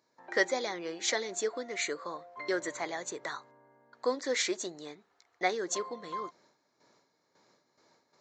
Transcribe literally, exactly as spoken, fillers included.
可在两人商量结婚的时候，柚子才了解到，工作十几年，男友几乎没有